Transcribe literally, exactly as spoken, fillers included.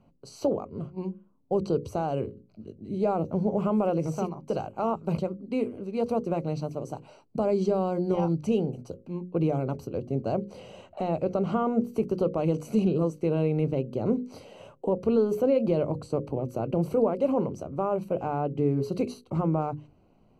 son. Mm. Och typ så här, gör, och han bara liksom sitter något. Där. Ja, verkligen. Det, jag tror att det verkligen känns som så här, bara gör någonting ja. Typ. Och det gör han absolut inte. Eh, utan han sitter typ bara helt stilla och stirrar in i väggen. Och polisen reagerar också på att så här, de frågar honom så här, varför är du så tyst? Och han bara,